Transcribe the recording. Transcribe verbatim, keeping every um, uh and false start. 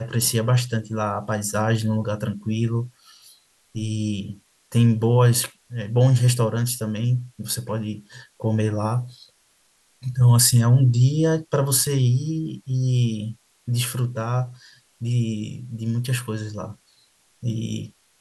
aprecia bastante lá a paisagem, um lugar tranquilo e tem boas, eh, bons restaurantes também, você pode comer lá. Então, assim, é um dia para você ir e desfrutar de, de muitas coisas lá. E